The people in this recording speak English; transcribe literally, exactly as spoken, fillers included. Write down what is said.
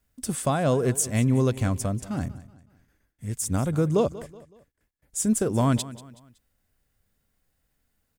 to file its annual accounts on time. It's not a good look. Since it launched